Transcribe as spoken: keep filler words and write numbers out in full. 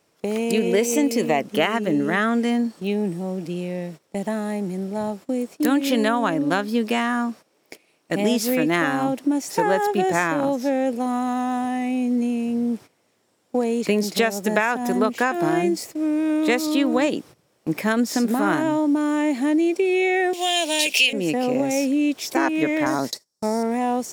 Babe, you listen to that Gavin Roundin? You know, dear, that I'm in love with you. Don't you know I love you, gal? At Every least for now. So let's be pals. Wait Things just about to look up, hon. Through. Just you wait, and come some Smile, fun. My honey dear, while I give me a kiss. Stop tears, your pout. Or else